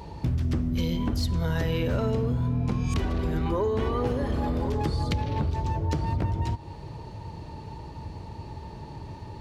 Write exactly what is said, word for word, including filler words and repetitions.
It's my own remorse.